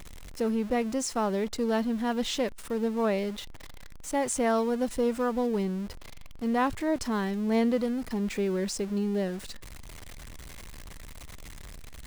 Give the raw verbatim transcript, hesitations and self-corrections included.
So he begged his father to let him have a ship for the voyage, set sail with a favourable wind, and after a time landed in the country where Signy lived.